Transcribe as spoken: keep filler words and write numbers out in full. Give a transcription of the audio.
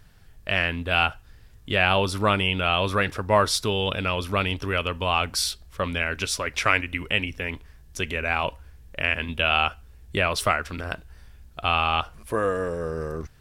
And uh, yeah, I was running. Uh, I was writing for Barstool, and I was running three other blogs from there, just like trying to do anything to get out. And uh, yeah, I was fired from that. Uh, for